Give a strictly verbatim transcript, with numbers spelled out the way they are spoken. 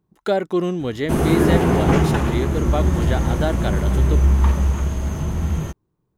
उपकार करून म्हजें पेझॅप वॉलेट सक्रिय करपाक म्हज्या आधार कार्डाचो तपशील